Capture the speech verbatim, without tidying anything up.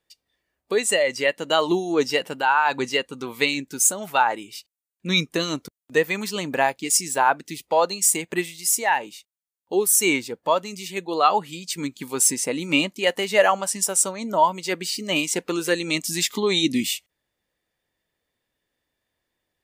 Pois é, dieta da lua, dieta da água, dieta do vento, são várias. No entanto, devemos lembrar que esses hábitos podem ser prejudiciais, ou seja, podem desregular o ritmo em que você se alimenta e até gerar uma sensação enorme de abstinência pelos alimentos excluídos.